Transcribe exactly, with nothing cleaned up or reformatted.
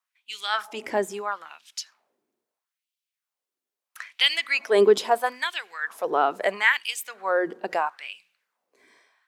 You love because you are loved. Then the Greek language has another word for love, and that is the word agape.